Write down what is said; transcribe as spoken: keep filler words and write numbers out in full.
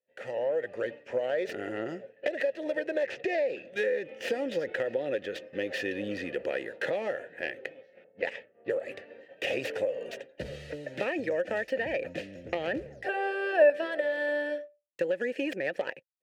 car at a great price, uh-huh. and it got delivered the next day. It sounds like Carvana just makes it easy to buy your car, Hank. Yeah, you're right. Case closed. Buy your car today on Carvana. Delivery fees may apply.